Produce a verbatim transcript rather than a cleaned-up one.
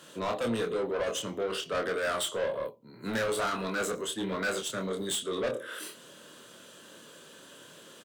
No, tam je dolgoročno boljše, da ga dejansko ne vzamemo, ne zaposlimo, ne začnemo z njim sodelovati.